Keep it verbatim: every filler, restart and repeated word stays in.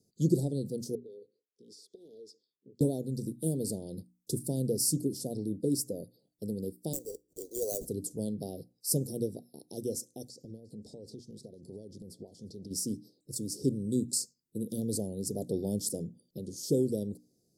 You could have an adventure where these spies go out into the Amazon to find a secret Shadaloo base there, and then when they find it, they realize that it's run by some kind of, I guess, ex-American politician who's got a grudge against Washington, D C, and so he's hidden nukes in the Amazon, and he's about to launch them and to show them